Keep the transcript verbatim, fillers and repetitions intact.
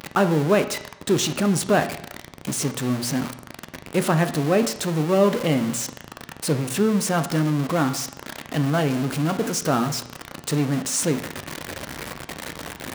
"I will wait till she comes back," he said to himself, "if I have to wait till the world ends." So he threw himself down on the grass and lay looking up at the stars till he went to sleep.